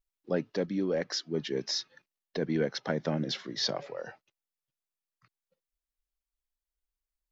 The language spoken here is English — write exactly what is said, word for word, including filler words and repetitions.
Like W X widgets, W X Python is free software.